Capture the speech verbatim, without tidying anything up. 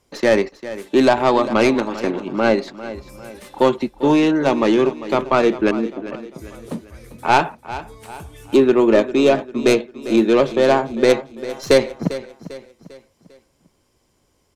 y las aguas marinas, o sea, los mares, constituyen la mayor capa del planeta. A. Hidrografía. B. Hidrosfera. B. C.